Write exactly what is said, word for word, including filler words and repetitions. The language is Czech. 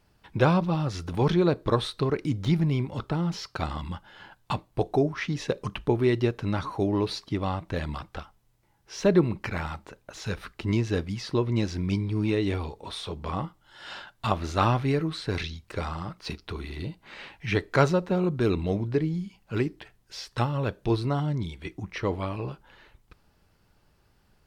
Dává zdvořile prostor i divným otázkám a pokouší se odpovědět na choulostivá témata. Sedmkrát se v knize výslovně zmiňuje jeho osoba a v závěru se říká, cituji, že kazatel byl moudrý, lid stále poznání vyučoval,